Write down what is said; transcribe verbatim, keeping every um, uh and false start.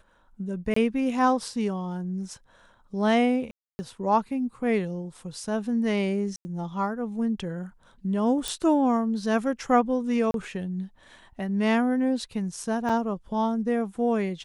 The baby halcyons lay in this rocking cradle for seven days in the heart of winter. No storms ever trouble the ocean, and mariners can set out upon their voyage